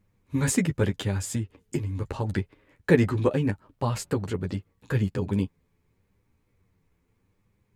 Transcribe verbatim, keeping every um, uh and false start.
ꯉꯁꯤꯒꯤ ꯄꯔꯤꯈ꯭ꯌꯥ ꯑꯁꯤ ꯏꯅꯤꯡꯕ ꯐꯥꯎꯗꯦ꯫ ꯀꯔꯤꯒꯨꯝꯕ ꯑꯩꯅ ꯄꯥꯁ ꯇꯧꯗ꯭ꯔꯕꯗꯤ ꯀꯔꯤ ꯇꯧꯒꯅꯤ?